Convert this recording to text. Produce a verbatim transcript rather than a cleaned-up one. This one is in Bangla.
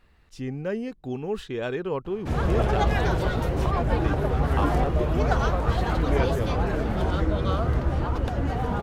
চেন্নাইয়ে কোনও শেয়ারের অটোয় উঠে যাওয়া